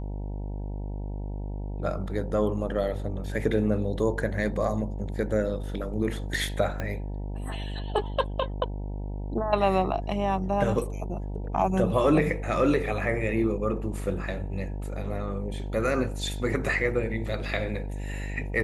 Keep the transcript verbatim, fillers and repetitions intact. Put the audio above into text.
لا بجد أول مرة أعرف. أنا فاكر إن الموضوع كان هيبقى أعمق من كده في العمود الفقري بتاعها يعني. لا لا لا لا، هي عندها نفس طب عدد طب عدد هقول لك هقول لك على حاجة غريبة برضو في الحيوانات. أنا مش بدأنا نكتشف بجد حاجات غريبة عن الحيوانات.